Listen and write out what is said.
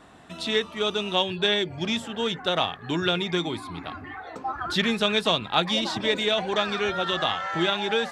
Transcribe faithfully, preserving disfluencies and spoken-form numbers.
비치에 뛰어든 가운데 무리수도 잇따라 논란이 되고 있습니다. 지린성에선 아기 시베리아 호랑이를 가져다 고양이를